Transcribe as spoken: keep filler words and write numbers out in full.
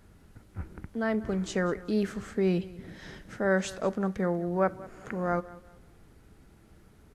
nine point zero E for free. First, open up your web browser.